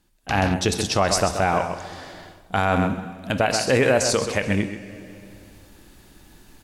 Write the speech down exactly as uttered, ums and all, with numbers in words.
and just to try stuff out. Um, and that's that's sort of kept me